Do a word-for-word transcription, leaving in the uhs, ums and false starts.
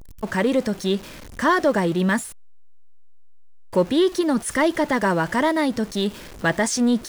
を借りるとき、カードがいります。コピー機の使い方がわからないとき、私に聞